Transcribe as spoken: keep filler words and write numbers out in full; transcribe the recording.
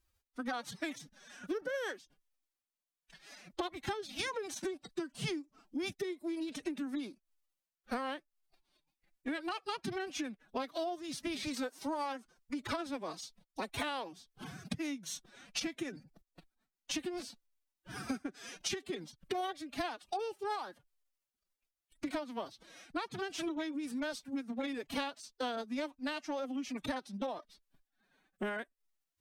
For God's sakes, they're bears. But because humans think that they're cute, we think we need to intervene. All right? And not, not to mention, like, all these species that thrive because of us, like cows, pigs, chicken, chickens, chickens, dogs, and cats, all thrive because of us. Not to mention the way we've messed with the way that cats, uh, the ev- natural evolution of cats and dogs. All right?